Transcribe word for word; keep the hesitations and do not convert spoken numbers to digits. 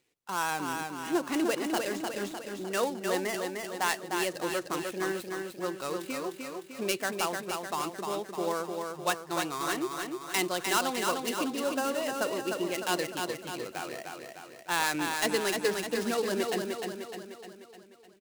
Um, I don't know, kind of witness that there's, that there's, that there's no limit that we as over-functioners will go to to make ourselves responsible for what's going on, and like not only what we can do about it, but what we can get other people to do about it. Um, as in, like, there's, like, there's no limit.